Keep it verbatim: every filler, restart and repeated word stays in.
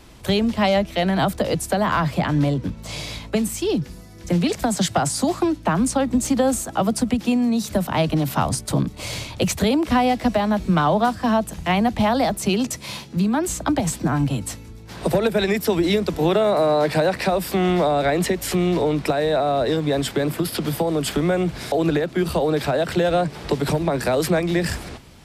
Dream-Kajak-Rennen auf der Ötztaler Arche anmelden. Wenn Sie den Wildwasserspaß suchen, dann sollten Sie das aber zu Beginn nicht auf eigene Faust tun. Extremkajaker Bernhard Mauracher hat Rainer Perle erzählt, wie man es am besten angeht. Auf alle Fälle nicht so wie ich und der Bruder, äh, Kajak kaufen, äh, reinsetzen und gleich äh, irgendwie einen schweren Fluss zu befahren und schwimmen. Ohne Lehrbücher, ohne Kajaklehrer, da bekommt man Grausen eigentlich.